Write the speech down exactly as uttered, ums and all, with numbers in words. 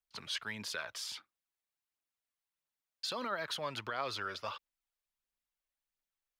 some screen sets. Sonar X one's browser is the